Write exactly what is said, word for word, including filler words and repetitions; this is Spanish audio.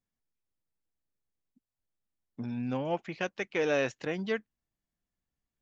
No, fíjate que la de Stranger